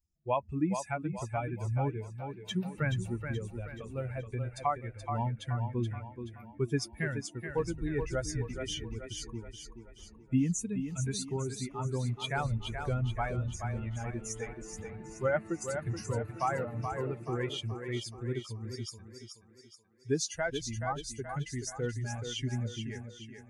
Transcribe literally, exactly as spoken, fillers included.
While police haven't provided a motive, two friends revealed that Butler had been a target of long-term bullying, with his parents reportedly addressing the issue with the school. The incident underscores the ongoing challenge of gun violence in the United States, where efforts to control firearm proliferation face political resistance. This tragedy marks the country's third mass shooting of the year,